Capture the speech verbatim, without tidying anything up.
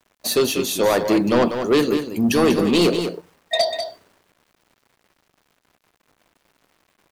sushi, so I did not really enjoy the meal.